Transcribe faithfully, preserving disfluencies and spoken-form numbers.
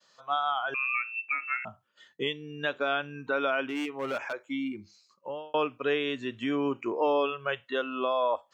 Ma innaka antal alimul hakim. All praise is due to Almighty Allah,